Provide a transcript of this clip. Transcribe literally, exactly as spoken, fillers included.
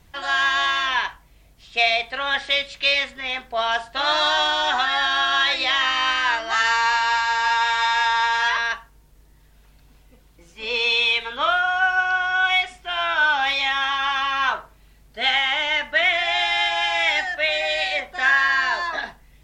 Ще трошечки з ним постояла. Зі мною стояв, тебе